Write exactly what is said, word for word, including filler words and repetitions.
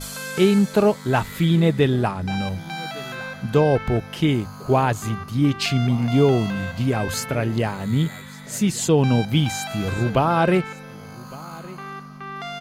Entro la fine dell'anno, dopo che quasi dieci milioni di australiani si sono visti rubare